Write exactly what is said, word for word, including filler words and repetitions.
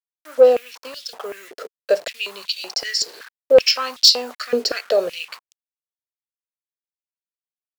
where there was a group of communicators who were trying to contact Dominic.